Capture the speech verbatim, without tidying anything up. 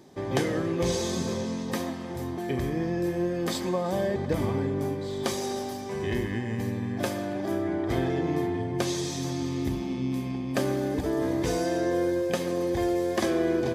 Your love is like diamonds in